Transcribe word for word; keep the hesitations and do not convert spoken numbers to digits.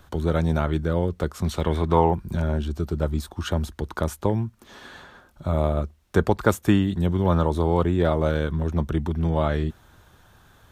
pozeranie na video, tak som sa rozhodol, že to teda vyskúšam s podcastom. Tie podcasty nebudú len rozhovory, ale možno pribudnú aj